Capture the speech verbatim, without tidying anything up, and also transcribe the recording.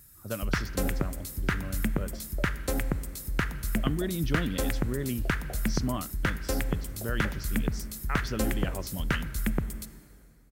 I don't have a system that does that one, which is annoying, but I'm really enjoying it. It's really smart. It's it's very interesting. It's absolutely a house smart game.